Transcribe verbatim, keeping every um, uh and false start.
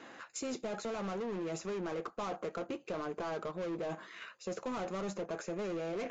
Siis peaks olema Luuljas võimalik paate ka pikemalt aega hoida, sest kohad varustatakse vee ja elektriga